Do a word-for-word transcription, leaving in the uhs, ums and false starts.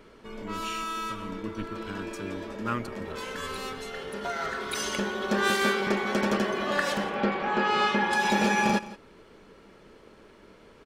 which um, would be prepared to mount a production like this.